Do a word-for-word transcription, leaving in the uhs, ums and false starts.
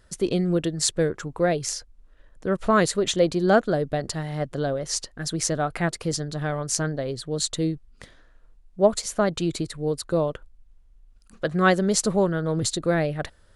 as the inward and spiritual grace. The reply to which Lady Ludlow bent her head the lowest, as we said our catechism to her on Sundays, was to, "What is thy duty towards God?" But neither Mister Horner nor Mister Grey had